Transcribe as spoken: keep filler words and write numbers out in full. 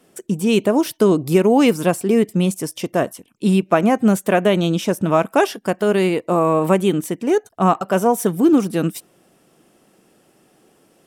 идеей того, что герои взрослеют вместе с читателем. И, понятно, страдания несчастного Аркаши, который э, в одиннадцать лет э, оказался вынужден